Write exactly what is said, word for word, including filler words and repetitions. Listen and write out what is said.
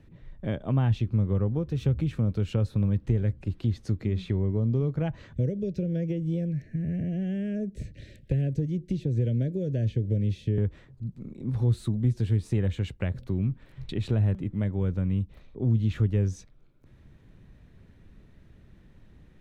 A másik meg a robot, és a kisvonatosra azt mondom, hogy tényleg egy kis cuki és jól gondolok rá. A robotra meg egy ilyen, hát... Tehát, hogy itt is azért a megoldásokban is hosszú, biztos, hogy széles a spektrum, és lehet itt megoldani úgy is, hogy ez